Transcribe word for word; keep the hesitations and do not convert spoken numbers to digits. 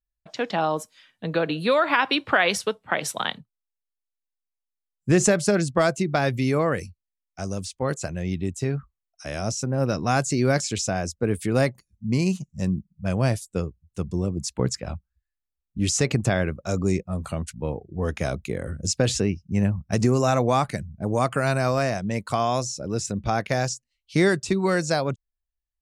hotels and go to your happy price with Priceline. This episode is brought to you by Vuori. I love sports. I know you do too. I also know that lots of you exercise, but if you're like me and my wife, the, the beloved sports gal, you're sick and tired of ugly, uncomfortable workout gear. Especially, you know, I do a lot of walking. I walk around L A. I make calls. I listen to podcasts. Here are two words that would